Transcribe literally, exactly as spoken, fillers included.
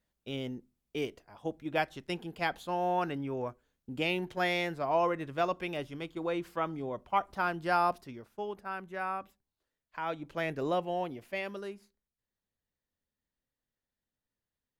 in it. I hope you got your thinking caps on and your game plans are already developing as you make your way from your part-time jobs to your full-time jobs, how you plan to love on your families.